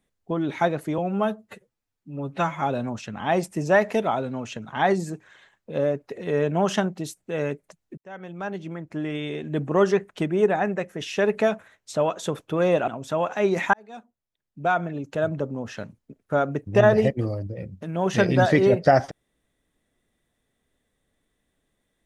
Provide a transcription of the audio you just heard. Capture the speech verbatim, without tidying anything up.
كل حاجة في يومك متاحة على نوشن. عايز تذاكر على نوشن، عايز نوشن تعمل مانجمنت لبروجكت كبير عندك في الشركة، سواء سوفت وير او سواء اي حاجة، بعمل الكلام ده بنوشن. ده فبالتالي حلو ده. النوشن ده الفكرة ايه؟ بتاعت